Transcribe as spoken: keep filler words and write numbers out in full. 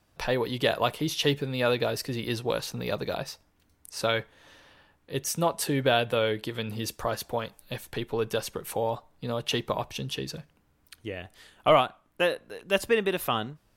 pay what you get. Like, he's cheaper than the other guys because he is worse than the other guys. So it's not too bad, though, given his price point, if people are desperate for, you know, a cheaper option, Chizo. Yeah. All right. That, that's been a bit of fun.